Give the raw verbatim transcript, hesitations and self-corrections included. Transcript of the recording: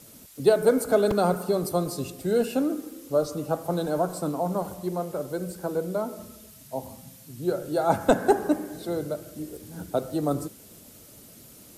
Der Adventskalender hat vierundzwanzig Türchen. Ich weiß nicht, hat von den Erwachsenen auch noch jemand Adventskalender? Auch hier, ja, schön, hat jemand